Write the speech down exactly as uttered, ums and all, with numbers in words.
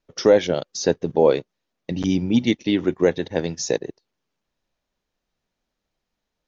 "A treasure," said the boy, and he immediately regretted having said it.